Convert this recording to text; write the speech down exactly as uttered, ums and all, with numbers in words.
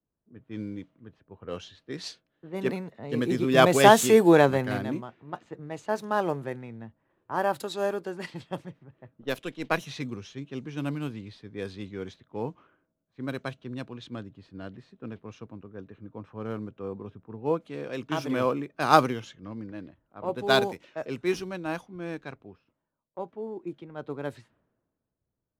με, την, με τις υποχρεώσεις της δεν και, είναι, και με τη δουλειά με που έχει σίγουρα δεν κάνει. Είναι. Μα, με εσάς μάλλον δεν είναι. Άρα αυτός ο έρωτας δεν είναι αμοιβαίος. Γι' αυτό και υπάρχει σύγκρουση και ελπίζω να μην οδηγήσει σε διαζύγιο οριστικό. Σήμερα υπάρχει και μια πολύ σημαντική συνάντηση των εκπροσώπων των καλλιτεχνικών φορέων με τον Πρωθυπουργό και ελπίζουμε αύριο. όλοι. Α, αύριο, συγγνώμη, ναι, ναι. Από όπου, Τετάρτη. Ε, ελπίζουμε να έχουμε καρπούς. Όπου οι κινηματογραφιστές